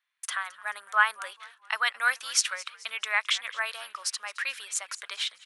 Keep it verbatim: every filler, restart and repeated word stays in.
Time, running blindly, I went northeastward in a direction at right angles to my previous expedition.